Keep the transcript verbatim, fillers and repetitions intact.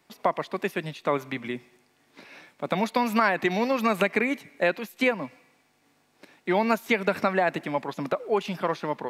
Папа, что ты сегодня читал из Библии? Потому что он знает, ему нужно закрыть эту стену. И он нас всех вдохновляет этим вопросом. Это очень хороший вопрос.